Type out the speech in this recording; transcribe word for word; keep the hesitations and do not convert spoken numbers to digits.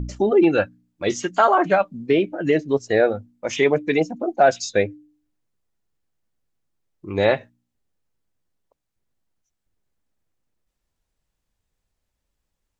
fundo ainda. Mas você tá lá já bem para dentro do oceano. Eu achei uma experiência fantástica isso aí, né?